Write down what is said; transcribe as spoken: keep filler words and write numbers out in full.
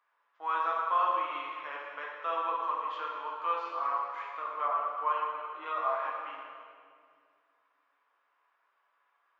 For example, we have better work condition. Workers are treated well. Employer are happy.